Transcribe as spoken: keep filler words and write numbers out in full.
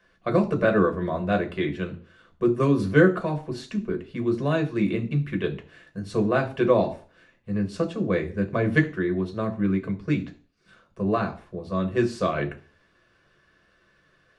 I got the better of him on that occasion, but though Zverkov was stupid, he was lively and impudent, and so laughed it off, and in such a way that my victory was not really complete. The laugh was on his side.